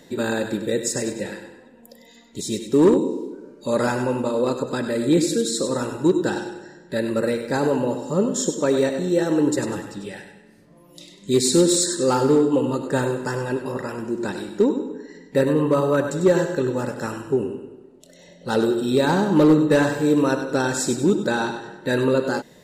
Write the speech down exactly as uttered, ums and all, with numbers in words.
di Betsaida. Di situ orang membawa kepada Yesus seorang buta dan mereka memohon supaya ia menjamah dia. Yesus lalu memegang tangan orang buta itu dan membawa dia keluar kampung. Lalu ia meludahi mata si buta dan meletakkan